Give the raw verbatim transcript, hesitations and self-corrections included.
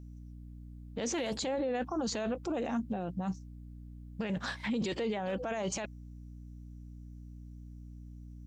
Ya sería chévere ir a conocerlo por allá, la verdad. Bueno, yo te llamé para echar